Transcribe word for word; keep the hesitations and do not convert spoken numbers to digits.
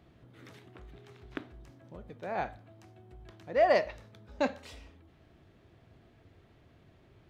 Look at that. I did it!